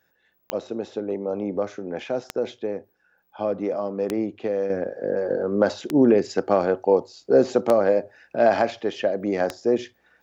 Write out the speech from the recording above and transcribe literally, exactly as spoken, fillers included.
قاسم سلیمانی باشون نشست داشته، هادی عامری که مسئول سپاه قدس سپاه هشت شعبی هستش